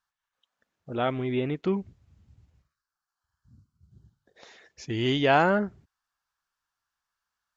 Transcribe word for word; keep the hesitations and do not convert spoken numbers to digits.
Hola, muy bien, ¿y tú? Sí, ya.